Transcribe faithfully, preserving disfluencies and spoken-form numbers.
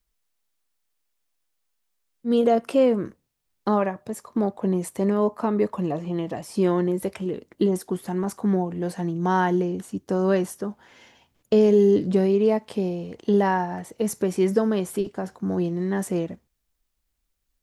Mira que ahora pues como con este nuevo cambio con las generaciones, de que le- les gustan más como los animales y todo esto, el, yo diría que las especies domésticas como vienen a ser